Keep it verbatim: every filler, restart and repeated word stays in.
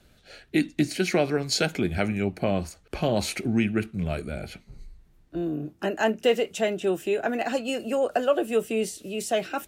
It, it's just rather unsettling having your path past rewritten like that. Mm. And and did it change your view? I mean, you your a lot of your views, you say, have